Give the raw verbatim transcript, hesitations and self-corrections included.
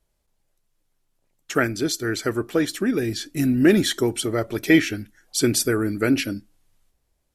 Transistors have replaced relays in many scopes of application since their invention.